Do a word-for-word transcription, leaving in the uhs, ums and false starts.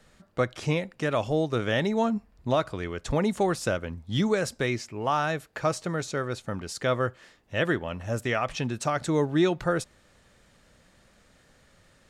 but can't get a hold of anyone? Luckily, with twenty-four seven U S-based live customer service from Discover, everyone has the option to talk to a real person.